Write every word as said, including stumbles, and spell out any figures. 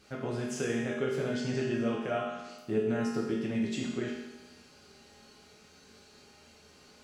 pozici, jako je finanční ředitelka jedné z top pěti největších